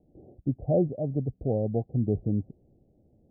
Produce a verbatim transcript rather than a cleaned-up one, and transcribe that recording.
because of the deplorable conditions